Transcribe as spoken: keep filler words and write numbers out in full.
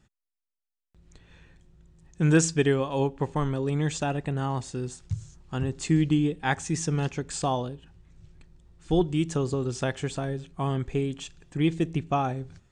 In this video, I will perform a linear static analysis on a two D axisymmetric solid. Full details of this exercise are on page three fifty-five